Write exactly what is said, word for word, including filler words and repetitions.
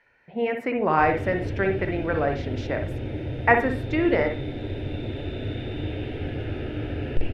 enhancing lives and strengthening relationships. As a student,